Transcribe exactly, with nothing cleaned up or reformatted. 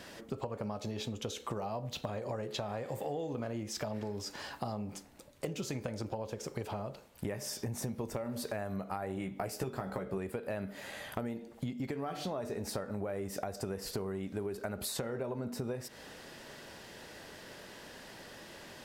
The public imagination was just grabbed by R H I of all the many scandals and interesting things in politics that we've had. Yes, in simple terms, um, I, I still can't quite believe it. Um, I mean, you, you can rationalise it in certain ways as to this story. There was an absurd element to this.